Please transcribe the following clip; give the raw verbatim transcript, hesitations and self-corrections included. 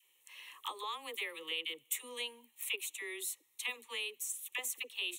along with their related tooling, fixtures, templates, specifications,